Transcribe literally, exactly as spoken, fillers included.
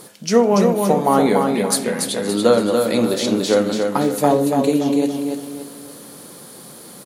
Drawing from my own experience as a learner of English and German, I value engaging